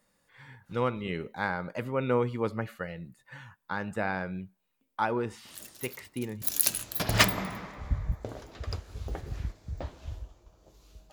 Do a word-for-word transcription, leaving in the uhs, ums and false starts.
No one knew. Um, everyone know he was my friend, and um, I was sixteen and. He-